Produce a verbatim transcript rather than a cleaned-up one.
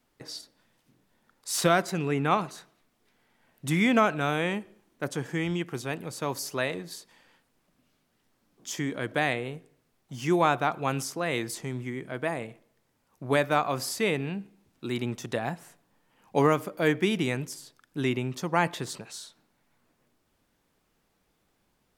Certainly not. Do you not know that to whom you present yourselves slaves to obey, you are that one slaves whom you obey, whether of sin leading to death or of obedience leading to righteousness?